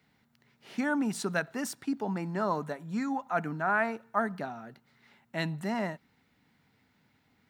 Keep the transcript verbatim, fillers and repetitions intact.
Hear me so that this people may know that you, Adonai, are God, and then